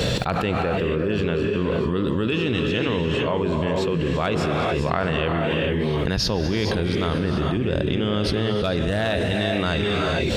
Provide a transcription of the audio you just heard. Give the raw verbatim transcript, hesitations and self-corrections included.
I think that the religion, the religion in general, has always been so divisive, dividing everyone, everyone, and that's so weird because it's not meant to do that. You know what I'm saying? Like that, and then like, like